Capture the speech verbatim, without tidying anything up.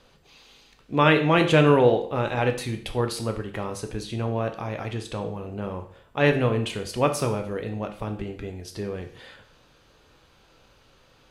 My my general uh, attitude towards celebrity gossip is, you know what, I, I just don't want to know. I have no interest whatsoever in what Funbeam Bing is doing.